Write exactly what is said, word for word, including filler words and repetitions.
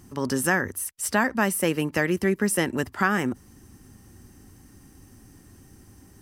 desserts. Start by saving thirty-three percent with Prime.